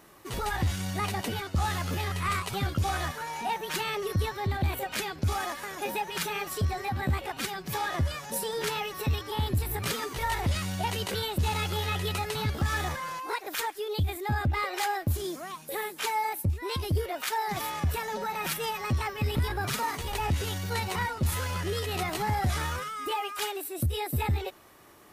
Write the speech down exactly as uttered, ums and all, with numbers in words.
Quarter, like a pimp order, pimp I importer. Every time you give her, no, that's a pimp quarter. Cause every time she deliver like a pimp daughter. She ain't married to the game, just a pimp daughter. Every biz that I get, I get a limp harder. What the fuck you niggas know about loyalty? Huh, cuz, nigga, you the fuck. Tell them what I said like I really give a fuck. And that Bigfoot hoe needed a hug. Derek Anderson still selling it.